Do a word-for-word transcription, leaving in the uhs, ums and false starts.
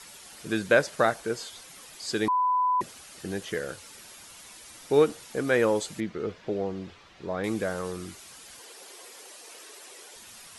It is best practiced sitting in a chair, but it may also be performed lying down